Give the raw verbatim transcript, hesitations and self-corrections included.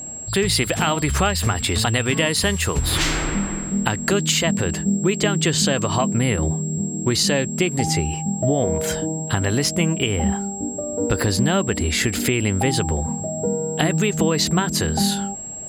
Exclusive Aldi price matches and everyday essentials. At Good Shepherd, we don't just serve a hot meal. We serve dignity, warmth, and a listening ear. Because nobody should feel invisible. Every voice matters.